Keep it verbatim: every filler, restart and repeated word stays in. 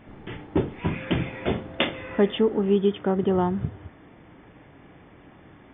хочу увидеть как дела